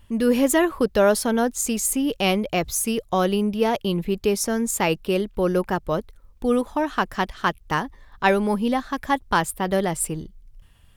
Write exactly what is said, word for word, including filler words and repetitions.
দুহেজাৰ সোতৰ চনত CC and FC all India invitation cycle প'ল' কাপত পুৰুষৰ শাখাত সাতটা আৰু মহিলা শাখাত পাঁচটা দল আছিল।